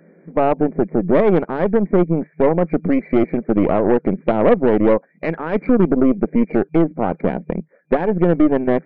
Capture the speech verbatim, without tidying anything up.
evolved into today, and I've been taking so much appreciation for the artwork and style of radio, and I truly believe the future is podcasting. That is going to be the next